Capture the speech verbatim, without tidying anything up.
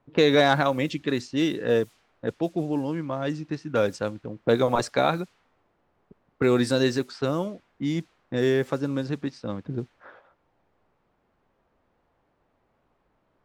quer ganhar realmente e crescer, é, é pouco volume, mais intensidade, sabe? Então, pega mais carga, priorizando a execução e é, fazendo menos repetição, entendeu?